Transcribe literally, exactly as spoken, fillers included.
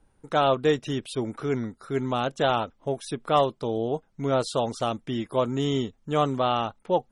ก้าวได้ถีบสูงขึ้นขึ้นมาจากหกสิบเก้าโตเมื่อ สองถึงสาม ปีก่อนนี้ย้อนว่าพวก